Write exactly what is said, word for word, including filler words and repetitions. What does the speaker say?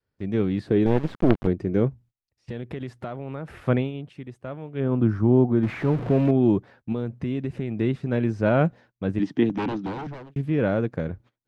Entendeu? Isso aí não é desculpa, entendeu? Sendo que eles estavam na frente, eles estavam ganhando o jogo, eles tinham como manter, defender e finalizar, mas eles perderam os dois jogos de virada, cara.